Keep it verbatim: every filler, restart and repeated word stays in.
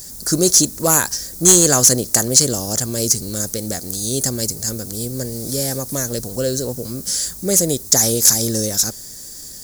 คือไม่คิดว่านี่เราสนิทกันไม่ใช่หรอทำไมถึงมาเป็นแบบนี้ทำไมถึงทำแบบนี้มันแย่มากๆเลยผมก็เลยรู้สึกว่าผมไม่สนิทใจใครเลยอะครับ